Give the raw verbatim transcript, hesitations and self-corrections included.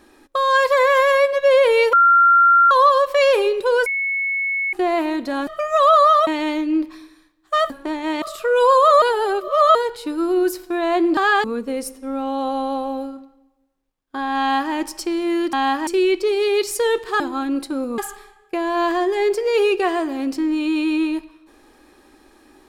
But envy of into there doth grow, and hath that true virtue's friend for this thrall. At till that he did surpass unto us gallantly, gallantly.